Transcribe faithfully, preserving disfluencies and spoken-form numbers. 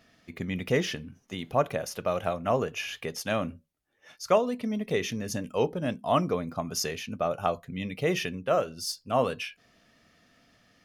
Communication, the podcast about how knowledge gets known. Scholarly communication is an open and ongoing conversation about how communication does knowledge.